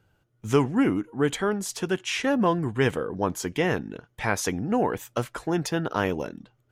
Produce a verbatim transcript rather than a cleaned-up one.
The route returns to the Chemung River once again, passing north of Clinton Island.